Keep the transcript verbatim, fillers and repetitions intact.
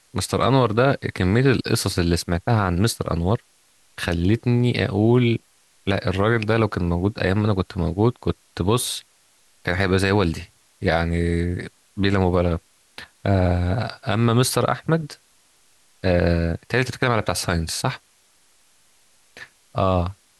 مستر انور ده كمية القصص اللي سمعتها عن مستر انور خلتني اقول لا، الراجل ده لو كان موجود ايام ما انا كنت موجود كنت بص كان هيبقى زي والدي يعني، بلا مبالغة. آه، اما مستر احمد، آه، تالت بتتكلم على بتاع الساينس صح؟ اه.